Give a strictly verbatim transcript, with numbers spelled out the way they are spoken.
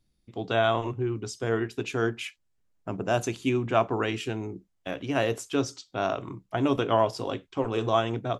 people down who disparage the church, um, but that's a huge operation. Uh, yeah, it's just um, I know they are also like totally lying about